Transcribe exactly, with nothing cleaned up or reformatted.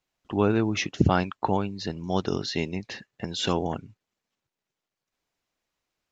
whether we should find coins and models in it, and so on.